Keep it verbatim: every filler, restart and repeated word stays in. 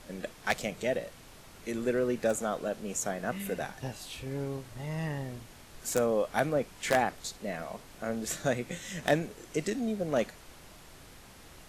and I can't get it. It literally does not let me sign up for that. That's true, man. So I'm like trapped now. I'm just like, and it didn't even like